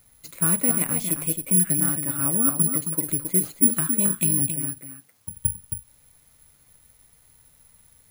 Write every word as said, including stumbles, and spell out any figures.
ist Vater der Architektin Renate Rauer und des Publizisten Achim Engelberg.